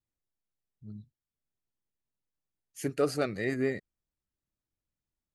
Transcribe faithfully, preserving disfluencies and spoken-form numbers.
مم. بس انت اصلا ايه ده؟